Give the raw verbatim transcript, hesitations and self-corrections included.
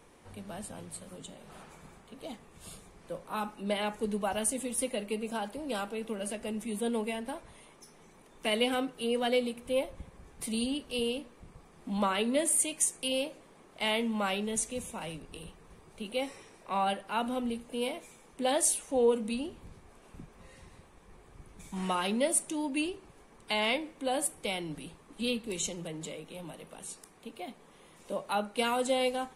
आपके पास आंसर हो जाएगा। ठीक है, तो आप मैं आपको दोबारा से फिर से करके दिखाती हूँ। यहाँ पे थोड़ा सा कंफ्यूजन हो गया था। पहले हम ए वाले लिखते हैं, three A minus six A and minus के फाइव ए। ठीक है, और अब हम लिखते हैं plus four B minus to be and plus ten B. ये इक्वेशन बन जाएगी हमारे पास। ठीक है, तो अब क्या हो जाएगा,